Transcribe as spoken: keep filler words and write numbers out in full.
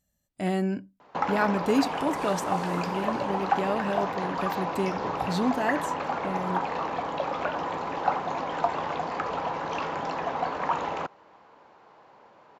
En ja, met deze podcastaflevering wil ik jou helpen reflecteren op gezondheid. En